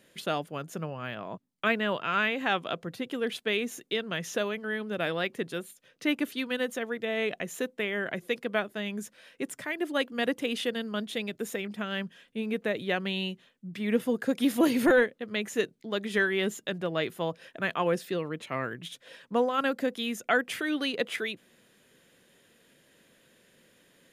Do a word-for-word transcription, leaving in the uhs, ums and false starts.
yourself once in a while. I know I have a particular space in my sewing room that I like to just take a few minutes every day. I sit there, I think about things. It's kind of like meditation and munching at the same time. You can get that yummy, beautiful cookie flavor. It makes it luxurious and delightful, and I always feel recharged. Milano cookies are truly a treat.